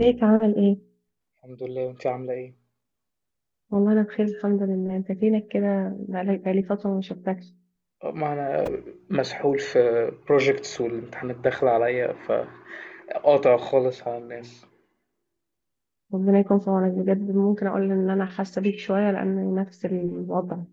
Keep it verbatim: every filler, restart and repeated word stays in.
ازيك عامل ايه؟ الحمد لله، وانت عاملة ايه؟ والله انا بخير الحمد لله. انت فينك كده؟ بقالي بقالي فترة ما شفتكش. اه، ما انا مسحول في بروجيكتس والامتحانات داخلة عليا فقاطع خالص على الناس. ربنا يكون في عونك بجد. ممكن اقول ان انا حاسة بيك شوية لان نفس الوضع.